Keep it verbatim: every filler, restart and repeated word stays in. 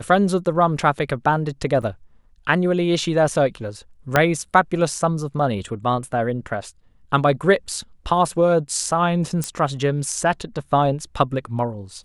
The Friends of the Rum Traffic have banded together, annually issue their circulars, raise fabulous sums of money to advance their interest, and by grips, passwords, signs and stratagems set at defiance public morals.